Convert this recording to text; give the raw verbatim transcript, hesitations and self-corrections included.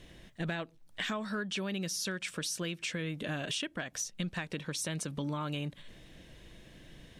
about how her joining a search for slave trade uh, shipwrecks impacted her sense of belonging.